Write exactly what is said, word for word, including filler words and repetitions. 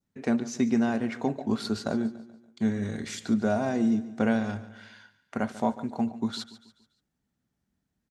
Pretendo seguir na área de concurso, sabe? É, estudar e para para foco em concurso.